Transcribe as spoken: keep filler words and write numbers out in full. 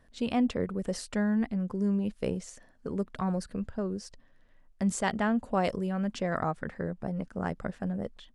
She entered with a stern and gloomy face that looked almost composed, and sat down quietly on the chair offered her by Nikolai Parfenovitch.